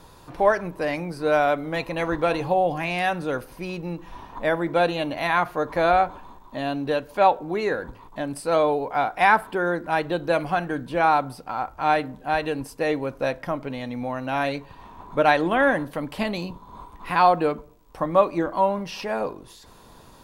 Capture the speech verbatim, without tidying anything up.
Important things, uh, making everybody whole hands or feeding everybody in Africa, and it felt weird. And so uh, after I did them hundred jobs, I, I, I didn't stay with that company anymore. And I, but I learned from Kenny how to promote your own shows.